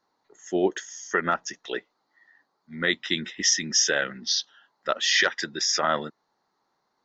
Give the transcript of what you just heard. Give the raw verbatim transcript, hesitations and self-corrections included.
fought frantically, making hissing sounds that shattered the silence.